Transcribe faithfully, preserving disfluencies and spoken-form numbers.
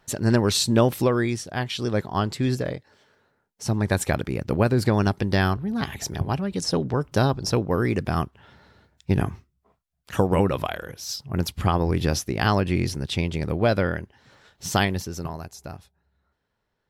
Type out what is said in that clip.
And then there were snow flurries actually like on Tuesday. So I'm like, that's got to be it. The weather's going up and down. Relax, man. Why do I get so worked up and so worried about, you know, coronavirus when it's probably just the allergies and the changing of the weather and sinuses and all that stuff?